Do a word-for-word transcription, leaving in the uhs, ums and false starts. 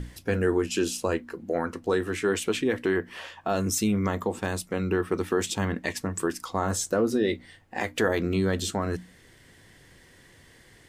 Fassbender was just like born to play for sure, especially after uh, seeing Michael Fassbender for the first time in X-Men First Class. That was a actor I knew I just wanted